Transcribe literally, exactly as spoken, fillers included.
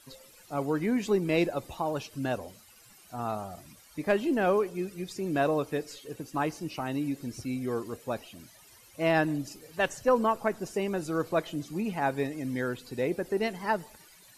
uh, were usually made of polished metal. Uh, because, you know, you, you've seen metal. If it's, if it's nice and shiny, you can see your reflection. And that's still not quite the same as the reflections we have in, in mirrors today, but they didn't have